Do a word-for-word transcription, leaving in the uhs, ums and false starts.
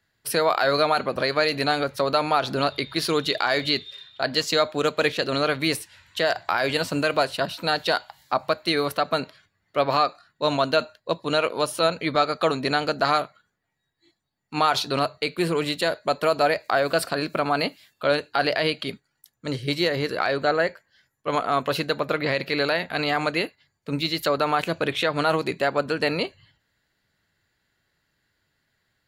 सेवा आयोगामार्फत रविवारी दिनांक चौदा मार्च दोन हजार एकवीस रोजी आयोजित राज्य सेवा पूरक परीक्षा दोन हजार वीसच्या आयोजनासंदर्भात शासनाच्या आपत्ती व्यवस्थापन प्रभाग व मदत व पुनर्वसन विभागाकडून दिनांक दहा मार्च दोन हजार एकवीस रोजीच्या पत्राद्वारे आयोगास खालीलप्रमाणे कळविण्यात आले आहे की म्हणजे हे जे आहे आयोगाला एक प्रमा प्रसिद्ध पत्रक जाहीर केलेलं आहे आणि यामध्ये तुमची जी चौदा मार्चला परीक्षा होणार होती त्याबद्दल त्यांनी